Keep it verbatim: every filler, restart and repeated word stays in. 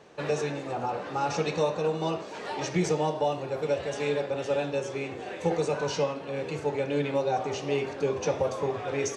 rendezvénynél már második alkalommal, és bízom abban, hogy a következő években ez a rendezvény fokozatosan ki fogja nőni magát, és még több csapat fog részt